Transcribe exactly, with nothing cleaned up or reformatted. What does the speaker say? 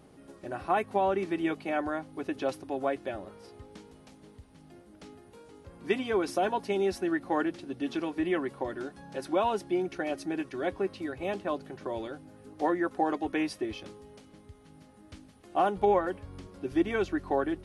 and a high-quality video camera with adjustable white balance. Video is simultaneously recorded to the digital video recorder, as well as being transmitted directly to your handheld controller or your portable base station. On board, the video is recorded